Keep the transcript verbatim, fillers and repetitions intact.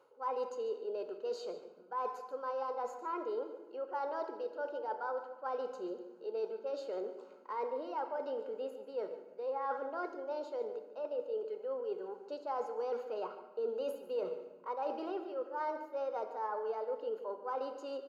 quality in education. But to my understanding, you cannot be talking about quality in education, and here, according to this bill, they have not mentioned anything to do with teachers' welfare in this bill. And I believe you can't say that uh, we are looking for quality